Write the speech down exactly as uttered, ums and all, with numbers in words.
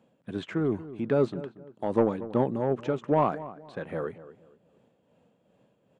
"It is true, he doesn't, although I don't know just why," said Harry.